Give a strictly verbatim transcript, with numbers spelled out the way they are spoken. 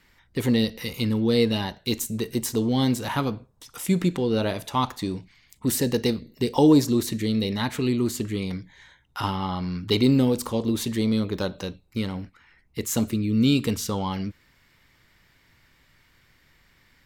different in a way that it's the, it's the ones, I have a, a few people that I've talked to who said that they they always lucid dream, they naturally lucid dream. Um, they didn't know it's called lucid dreaming, or that, that, you know, it's something unique and so on.